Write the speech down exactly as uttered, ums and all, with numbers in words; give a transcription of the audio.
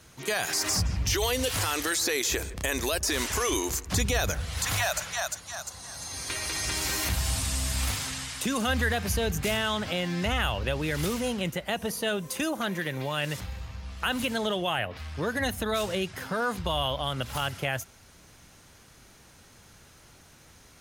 Guests, join the conversation and let's improve together. Together. Together. Together. two hundred episodes down, and now that we are moving into episode two hundred one, I'm getting a little wild. We're going to throw a curveball on the podcast.